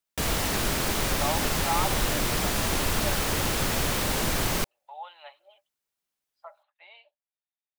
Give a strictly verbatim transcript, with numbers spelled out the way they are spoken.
बोल नहीं सकते